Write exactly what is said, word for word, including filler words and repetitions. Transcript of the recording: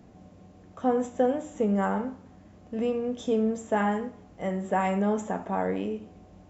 Constance Singam Lim Kim San and Zainal Sapari